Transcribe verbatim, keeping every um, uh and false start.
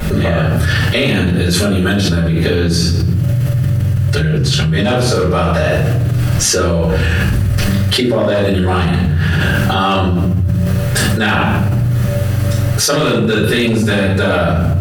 Yeah. And it's funny you mention that because there's going to be an episode about that. So keep all that in your mind. Um, now, some of the, the things that uh,